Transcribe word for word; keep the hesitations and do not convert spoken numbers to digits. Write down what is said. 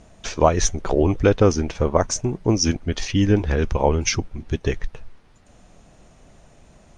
Die weißen Kronblätter sind verwachsen und sind mit vielen hellbraunen Schuppen bedeckt.